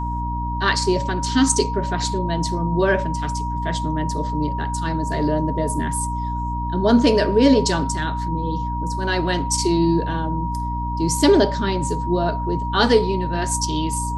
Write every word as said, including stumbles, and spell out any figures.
actually a fantastic professional mentor and were a fantastic professional mentor for me at that time as I learned the business. And one thing that really jumped out for me was when I went to um, do similar kinds of work with other universities